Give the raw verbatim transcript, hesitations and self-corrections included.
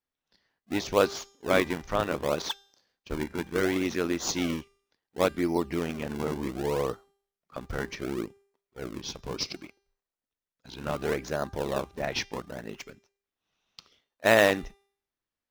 This was right in front of us, so we could very easily see what we were doing and where we were compared to where we're supposed to be. As another example of dashboard management. And